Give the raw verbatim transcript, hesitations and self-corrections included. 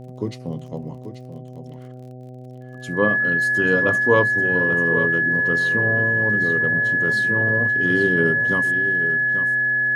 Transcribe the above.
Coach pendant trois mois. Coach pendant trois mois. Tu vois, heu, c'était à la fois pour, heu, l'alimentation, le la motivation et heu, bien f et heu, bien f